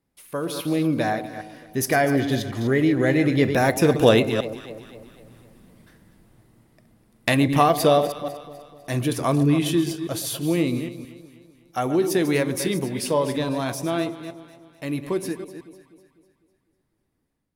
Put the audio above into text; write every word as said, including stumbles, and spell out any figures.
First swing back. This guy was just gritty, ready to get back to the plate. And he pops up and just unleashes a swing. I would say we haven't seen, but we saw it again last night. And he puts it